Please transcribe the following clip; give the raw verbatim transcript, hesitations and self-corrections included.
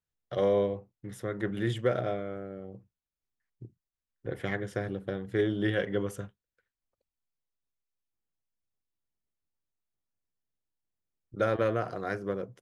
اه بس ما تجيبليش بقى. لا، في حاجة سهلة فعلا، في ليها إجابة سهلة. لا لا لا، أنا عايز بلد.